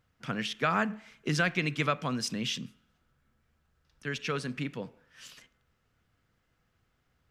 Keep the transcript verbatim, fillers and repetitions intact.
punished. God is not going to give up on this nation. There's chosen people.